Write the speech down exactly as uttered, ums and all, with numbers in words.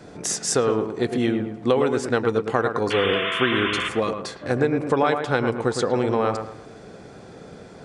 So if you lower this number, the particles are freer to float. And then for lifetime, of course, they're only going to last